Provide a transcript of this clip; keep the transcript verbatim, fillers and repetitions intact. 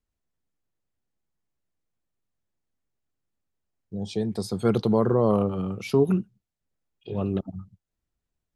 ماشي، انت سافرت بره شغل ولا؟